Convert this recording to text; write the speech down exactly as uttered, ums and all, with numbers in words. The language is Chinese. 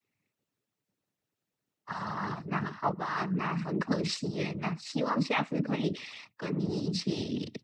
啊，那好吧，那很可惜耶，那希望下次可以跟你一起